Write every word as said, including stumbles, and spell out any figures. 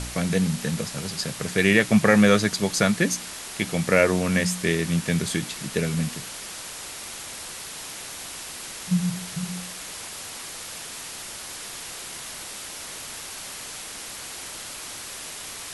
fan de Nintendo, ¿sabes? O sea, preferiría comprarme dos Xbox antes que comprar un este Nintendo Switch, literalmente.